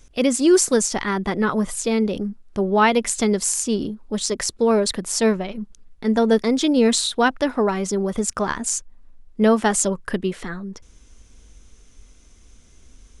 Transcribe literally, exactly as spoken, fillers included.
It is useless to add that notwithstanding the wide extent of sea which the explorers could survey, and though the engineer swept the horizon with his glass, no vessel could be found.